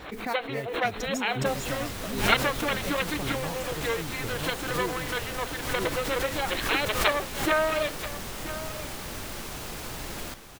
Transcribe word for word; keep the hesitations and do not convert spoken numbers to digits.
J'arrive pour passer, attention, attention à les cuirassés qui ont essayé de chasser le ballon, imagine lancer le but à la personne, attention à la